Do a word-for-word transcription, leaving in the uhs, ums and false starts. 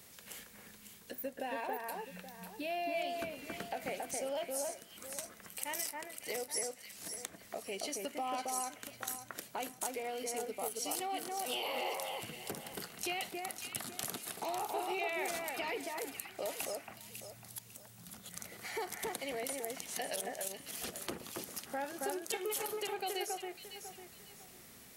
The back? The back? Yay! Yay. Okay, okay, so let's kind of, kind of, oops, oops. Okay, just okay, the box. The box. I, I barely see the box. So you know what? No, yeah! Get, get, off of here! Die, die! Oh, oh, oh. anyways, anyways, uh-oh, uh-oh. We're having some technical difficulties.